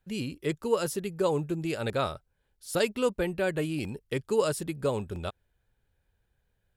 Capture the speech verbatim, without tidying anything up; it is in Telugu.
ఇది ఎక్కువ అసిడిక్ గా ఉంటుంది అనగా సైక్లోపెంటాడఈన్ ఎక్కువ అసిడిక్ గా ఉంటుందా?